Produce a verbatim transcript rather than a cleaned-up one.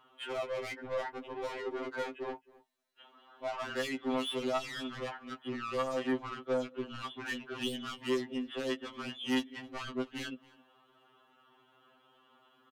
Assalamualaikum warahmatullahi wabarakatuh. Waalaikumsalam warahmatullahi wabarakatuh. Nasirin kalian ambil inside the masjid in Bahagian